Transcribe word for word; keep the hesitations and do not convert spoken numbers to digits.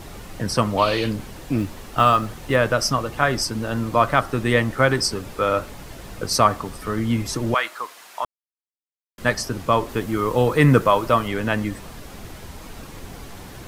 in some way, and mm. um, yeah, that's not the case. And then, like after the end credits have, uh, have cycled through, you sort of wake up on, next to the boat that you were, or in the boat, don't you? And then you